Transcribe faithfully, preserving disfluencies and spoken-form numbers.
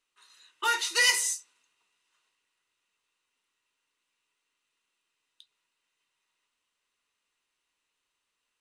Watch this!